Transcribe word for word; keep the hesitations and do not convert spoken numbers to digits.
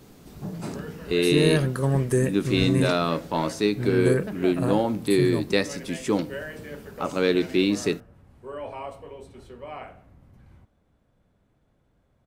Et nous finissons penser que le nombre d'institutions à travers le pays, c'est